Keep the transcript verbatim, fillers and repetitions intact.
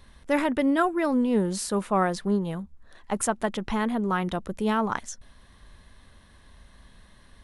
There had been no real news so far as we knew, except that Japan had lined up with the Allies.